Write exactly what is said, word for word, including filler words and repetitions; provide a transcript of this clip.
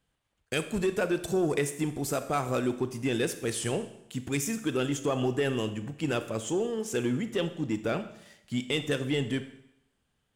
Un coup d'état de trop, estime pour sa part le quotidien L'Expression, qui précise que dans l'histoire moderne du Burkina Faso, c'est le huitième coup d'état qui intervient de